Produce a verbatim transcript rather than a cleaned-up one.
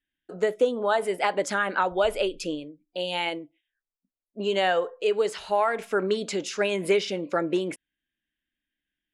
The thing was, is at the time I was eighteen, and, you know, it was hard for me to transition from being